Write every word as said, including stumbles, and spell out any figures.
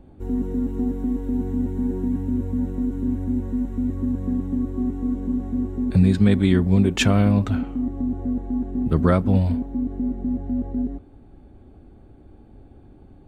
And these may be your wounded child, the rebel,